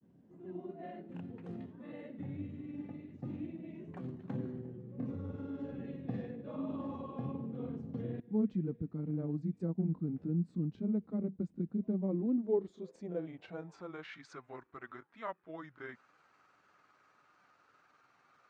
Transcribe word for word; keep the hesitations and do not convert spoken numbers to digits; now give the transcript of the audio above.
Vocile pe care le auziți acum cântând sunt cele care peste câteva luni vor susține licențele și se vor pregăti apoi de